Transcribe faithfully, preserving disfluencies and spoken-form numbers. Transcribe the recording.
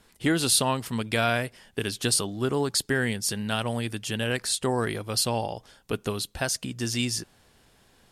Here's a song from a guy that is just a little experienced in not only the genetic story of us all, but those pesky diseases.